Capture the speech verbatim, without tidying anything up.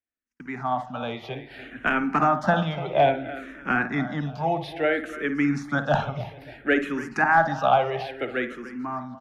to be half Malaysian, um, but I'll tell you um, uh, in, in broad strokes, it means that um, Rachel's dad is Irish, but Rachel's mum